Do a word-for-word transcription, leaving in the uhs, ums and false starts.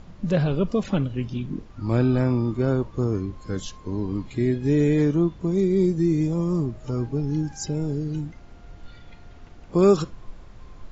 د هغه په فن غږیږو. ملنګه په کچکول کې دې روپۍ دی او کابل څه په